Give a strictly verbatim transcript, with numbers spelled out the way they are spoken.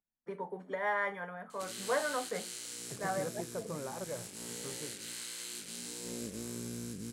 tipo cumpleaños, a lo mejor. Bueno, no sé. Es que la verdad las fiestas son largas, entonces